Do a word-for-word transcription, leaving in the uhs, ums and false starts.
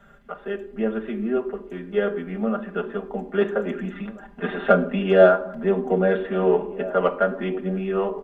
a ser bien recibidos, porque hoy día vivimos una situación compleja, difícil, de cesantía, de un comercio que está bastante deprimido.